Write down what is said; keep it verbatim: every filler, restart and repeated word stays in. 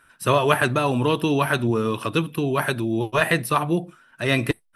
سواء واحد بقى ومراته، واحد وخطيبته، واحد وواحد صاحبه، ايا كان.